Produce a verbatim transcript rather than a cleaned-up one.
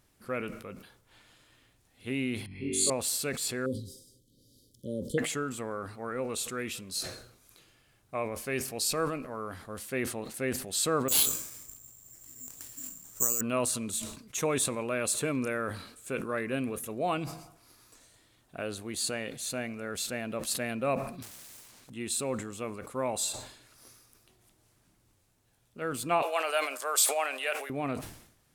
credit, but he, he saw six here, uh, pictures or, or illustrations of a faithful servant or, or faithful, faithful service. Brother Nelson's choice of a last hymn there fit right in with the one, as we say, sang there, "Stand up, stand up, ye soldiers of the cross." There's not one of them in verse one, and yet we want to